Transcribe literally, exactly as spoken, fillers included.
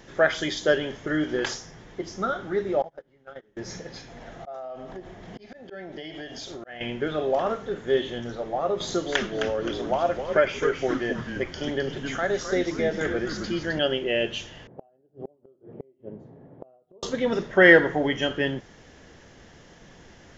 freshly studying through this, it's not really all that united, is it? Um, even during David's reign, there's a lot of division, there's a lot of civil war, there's a lot of pressure for the, the kingdom to try to stay together, but it's teetering on the edge. Uh, this is one of those occasions. Uh, so let's begin with a prayer before we jump in.